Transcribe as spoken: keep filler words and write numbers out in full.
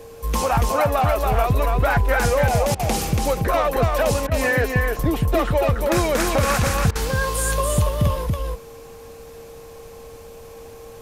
What I realized when I look back at it all, what God was telling me is, you stuck on good, son.